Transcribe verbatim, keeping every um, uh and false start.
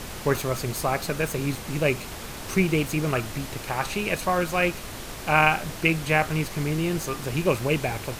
Voice Wrestling Slack said this, that he's, he, like, predates even, like, Beat Takashi as far as, like, uh, big Japanese comedians. So, so he goes way back. Like,